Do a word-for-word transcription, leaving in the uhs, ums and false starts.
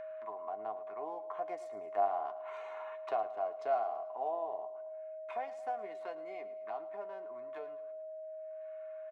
한번 만나보도록 하겠습니다. 자, 자, 자, 어, 팔삼일사님, 남편은 운전